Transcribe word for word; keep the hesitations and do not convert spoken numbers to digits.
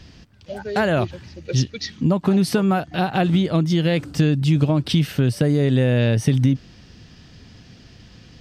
Alors, je, donc nous sommes à, à Albi en direct du Grand Kiff. Ça y est, le, c'est le début.